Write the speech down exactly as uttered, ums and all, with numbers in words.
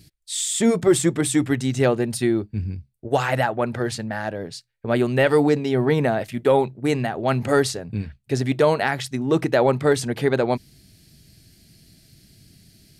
super, super, super detailed into mm-hmm. why that one person matters and why you'll never win the arena if you don't win that one person. Because mm. if you don't actually look at that one person or care about that one